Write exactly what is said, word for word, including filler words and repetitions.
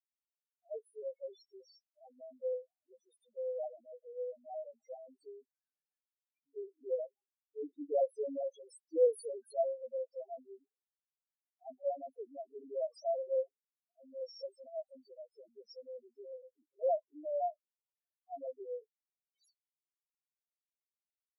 I feel there's just a number, which is today, I don't know where I'm at, I'm trying to, yeah, thank you guys so much. I'm still so excited about the one hundred. I'm glad I took my video on Saturday, and there's such an awesome thing I think it's in order to do it. Yeah, you know what? I'm going to do it.